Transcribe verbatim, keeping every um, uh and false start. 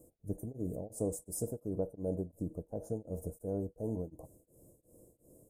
The committee also specifically recommended the protection of the fairy penguin park.